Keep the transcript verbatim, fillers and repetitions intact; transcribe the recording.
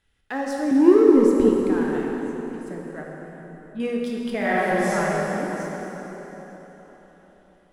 As for you, Miss Pink Eyes, he said gruffly, you keep careful silence.